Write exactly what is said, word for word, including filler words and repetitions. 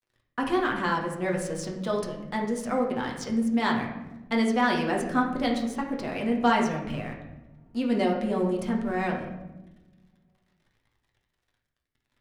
I cannot have his nervous system jolted and disorganized in this manner, and his value as a confidential secretary and advisor impaired, even though it be only temporarily.